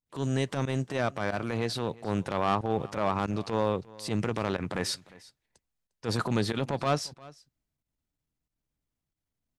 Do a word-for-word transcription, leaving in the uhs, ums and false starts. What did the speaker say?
con netamente a pagarles eso con trabajo, trabajando todo siempre para la empresa. Entonces convenció a los papás